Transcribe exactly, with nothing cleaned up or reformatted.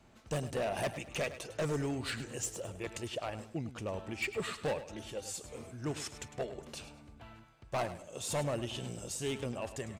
Denn der Happy Cat Evolution ist wirklich ein unglaublich sportliches Luftboot. Beim sommerlichen Segeln auf dem